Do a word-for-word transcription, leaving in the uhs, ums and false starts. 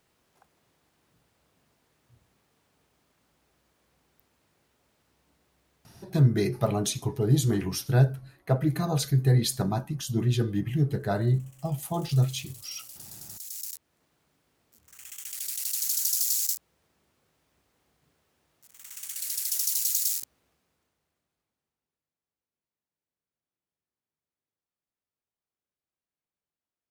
Destaca també per l'enciclopedisme il·lustrat que aplicava els criteris temàtics d'origen bibliotecari al fons d'arxius.